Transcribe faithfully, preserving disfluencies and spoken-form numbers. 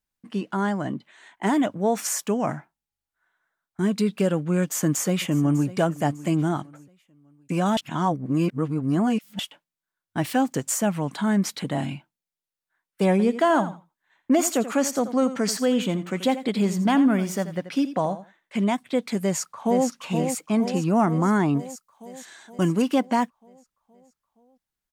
Monkey Island and at Wolf's store. I did get a weird sensation when we dug that thing up. The odd owl really fished. I felt it several times today. There you go. Mister Crystal Blue Persuasion projected his memories of the people connected to this cold case into your mind. When we get back,